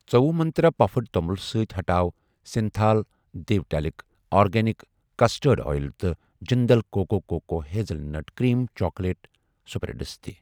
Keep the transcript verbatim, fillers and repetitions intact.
ژٔووُہ منٛترٛا puffed توٚمُل سۭتۍ ہٹاو سِنتھال دِیو ٹیلک آرگینِک کستٲرڈ اویل تہٕ جِنٛدل کوکو کوکو ہیزل نٹ کرٛیٖم چاکلیٹ سپرٛٮ۪ڈس تہِ۔